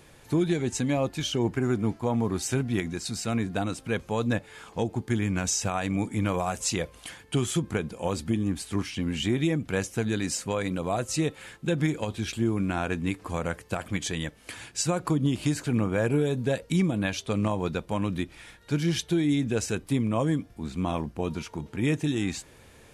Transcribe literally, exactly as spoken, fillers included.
studija, već sam ja otišao u Privrednu komoru Srbije, gde su se oni danas pre podne okupili na sajmu inovacije. Tu su pred ozbiljnim stručnim žirijem predstavljali svoje inovacije da bi otišli u naredni korak takmičenja. Svako od njih iskreno veruje da ima nešto novo da ponudi tržištu i da sa tim novim, uz malu podršku prijatelja i